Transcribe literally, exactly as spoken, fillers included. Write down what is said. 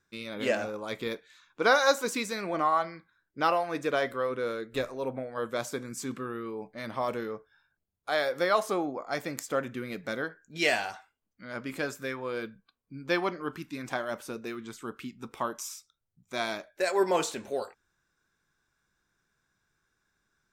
me, and I didn't yeah. really like it. But as the season went on, not only did I grow to get a little more invested in Subaru and Haru, I, they also, I think, started doing it better. Yeah. Uh, because they would, they wouldn't repeat the entire episode, they would just repeat the parts that... That were most important.